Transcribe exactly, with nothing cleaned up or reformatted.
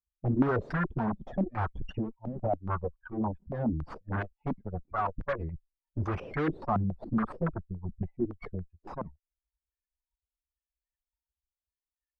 And we are sometimes too apt to treat all that love of common friends and that hatred of foul play as a sure sign of small sympathy with the hated trait itself.